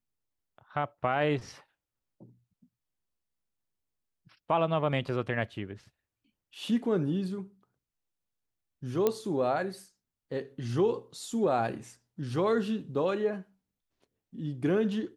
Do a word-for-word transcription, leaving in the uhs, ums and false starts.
Rapaz, fala novamente as alternativas. Chico Anísio, Jô Soares, é Jô Soares, Jorge Dória e Grande